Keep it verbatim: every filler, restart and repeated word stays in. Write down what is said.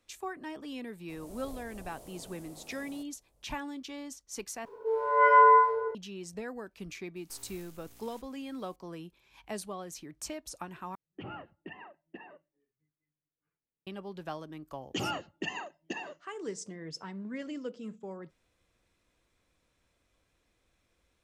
Each fortnightly interview, we'll learn about these women's journeys, challenges, success, strategies their work contributes to both globally and locally, as well as hear tips on how sustainable development goals. Hi, listeners. I'm really looking forward